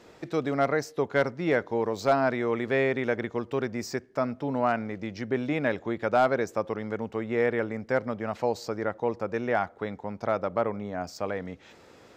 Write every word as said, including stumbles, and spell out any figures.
Di un arresto cardiaco, Rosario Oliveri, l'agricoltore di settantuno anni di Gibellina, il cui cadavere è stato rinvenuto ieri all'interno di una fossa di raccolta delle acque in contrada Baronia a Salemi.